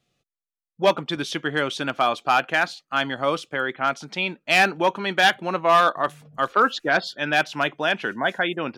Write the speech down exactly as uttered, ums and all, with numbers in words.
Welcome to the Superhero Cinephiles podcast. I'm your host, Perry Constantine, and welcoming back one of our, our our first guests, and that's Mike Blanchard. Mike, how you doing